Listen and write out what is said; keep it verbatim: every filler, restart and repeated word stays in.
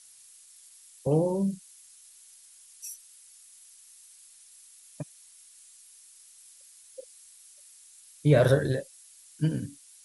Oh, iya harus. Mm.